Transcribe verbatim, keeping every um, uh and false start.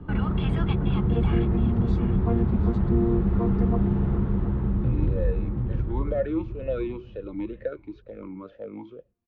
Y eh, pues hubo varios, uno de ellos el América, que es como el más famoso.